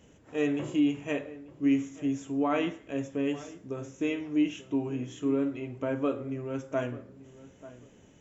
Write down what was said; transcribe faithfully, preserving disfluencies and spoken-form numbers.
and he had with his wife expressed the same wish to his children in private numerous time